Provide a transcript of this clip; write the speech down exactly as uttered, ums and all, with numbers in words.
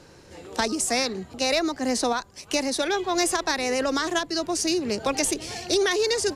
fallecer. Queremos que, resuelva, que resuelvan con esa pared lo más rápido posible, porque si, imagínense